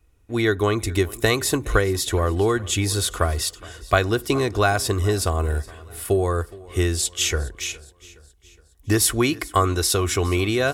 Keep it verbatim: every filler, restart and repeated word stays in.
We are going to give thanks and praise to our Lord Jesus Christ by lifting a glass in His honor for His church. This week on the social media,